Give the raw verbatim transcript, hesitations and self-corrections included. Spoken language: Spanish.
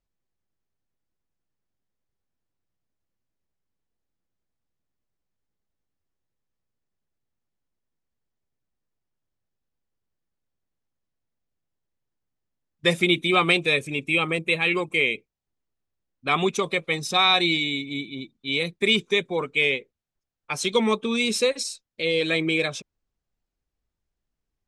Definitivamente, definitivamente es algo que da mucho que pensar y, y- y- y es triste porque, así como tú dices, eh, la inmigración